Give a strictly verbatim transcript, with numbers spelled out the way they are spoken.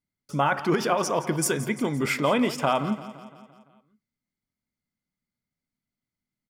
mag durchaus auch gewisse Entwicklungen beschleunigt haben.